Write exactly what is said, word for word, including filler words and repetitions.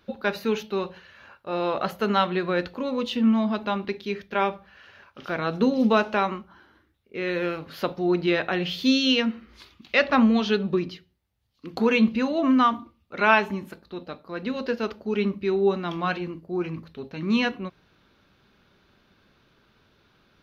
Все, что э, останавливает кровь, очень много там таких трав. Кора дуба, там, э, саплодия ольхи. Это может быть. Корень пиона, разница, кто-то кладет этот корень пиона, марин корень, кто-то нет.